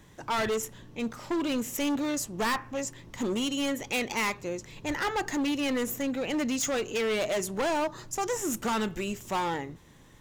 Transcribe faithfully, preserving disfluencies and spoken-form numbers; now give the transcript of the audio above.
artists, including singers, rappers, comedians, and actors. And I'm a comedian and singer in the Detroit area as well, so this is gonna be fun.